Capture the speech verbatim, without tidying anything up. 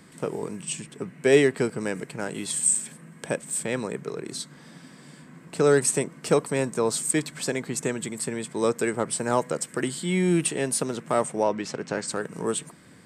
Pet will obey your kill command but cannot use f pet family abilities. Killer Instinct kill command deals fifty percent increased damage against enemies below thirty-five percent health. That's pretty huge, and summons a powerful wild beast that attacks target and roars.